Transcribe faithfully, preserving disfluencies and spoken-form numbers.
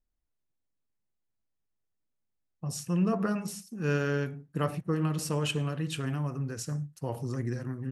Aslında ben e, grafik oyunları, savaş oyunları hiç oynamadım desem tuhafınıza gider mi